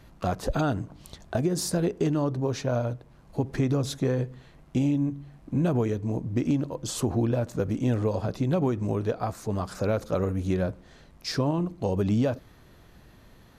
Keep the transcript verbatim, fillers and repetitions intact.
قطعاً اگر سر عناد باشد خب پیداست که این نباید به این سهولت و به این راحتی نباید مورد عفو و مغفرت قرار بگیرد، چون قابلیت